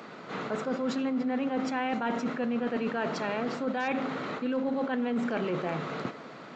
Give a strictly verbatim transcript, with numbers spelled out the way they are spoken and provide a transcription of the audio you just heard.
उसका social engineering अच्छा है, बातचीत करने का तरीका अच्छा है, सो दैट ये लोगों को कन्विंस कर लेता है।